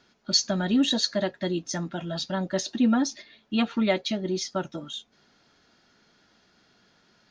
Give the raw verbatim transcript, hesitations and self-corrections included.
Els tamarius es caracteritzen per les branques primes i el fullatge gris verdós.